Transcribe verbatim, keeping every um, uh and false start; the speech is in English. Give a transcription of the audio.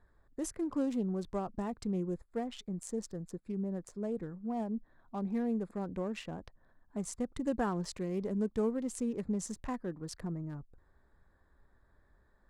This conclusion was brought back to me with fresh insistence a few minutes later when, on hearing the front door shut, I stepped to the balustrade and looked over to see if Missus Packard was coming up.